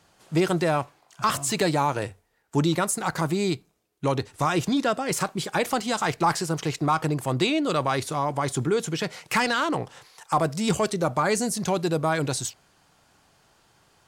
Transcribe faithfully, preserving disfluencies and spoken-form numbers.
Während der achtziger Jahre, wo die ganzen A K W-Leute, war ich nie dabei. Es hat mich einfach nicht erreicht. Lag es jetzt am schlechten Marketing von denen oder war ich so, war ich so blöd zu beschäftigen? Keine Ahnung. Aber die heute dabei sind, sind heute dabei und das ist